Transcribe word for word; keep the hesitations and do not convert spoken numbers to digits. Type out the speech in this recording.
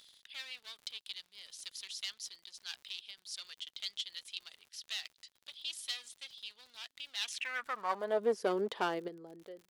Harry won't take it amiss if Sir Sampson does not pay him so much attention as he might expect, but he says that he will not be master of a moment of his own time in London.